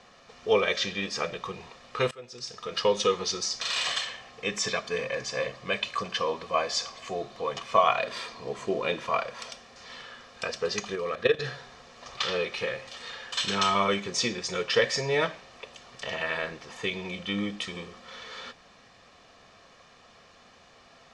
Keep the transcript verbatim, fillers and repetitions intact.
all I actually did is under preferences and control surfaces, it's set up there as a Mackie control device four point five or four and five. That's basically all I did. Okay, now you can see there's no tracks in here, and the thing you do to